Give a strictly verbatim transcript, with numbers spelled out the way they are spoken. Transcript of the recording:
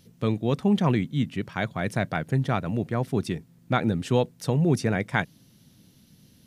本国通胀率一直徘徊在百分之二的目标附近。Magnum 说，从目前来看，